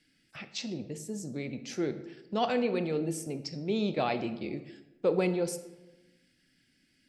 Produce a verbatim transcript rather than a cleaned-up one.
Actually, this is really true. Not only when you're listening to me guiding you, but when you're